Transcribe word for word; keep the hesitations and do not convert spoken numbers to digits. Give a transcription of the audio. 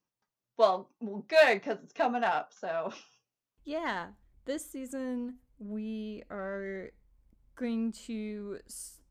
Well, well, good, because it's coming up, so. Yeah, this season we are going to